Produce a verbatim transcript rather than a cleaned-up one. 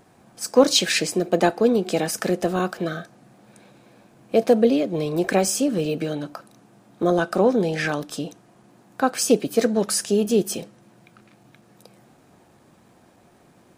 скорчившись на подоконнике раскрытого окна. Это бледный, некрасивый ребенок, малокровный и жалкий, как все петербургские дети.